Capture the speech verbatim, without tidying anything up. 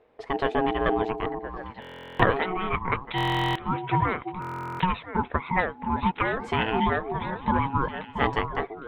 Scansione della musica. Sì, esatto.